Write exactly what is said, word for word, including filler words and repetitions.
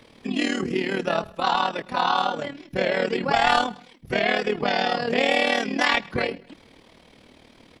You hear the Father calling, fare thee well, fare thee well in that great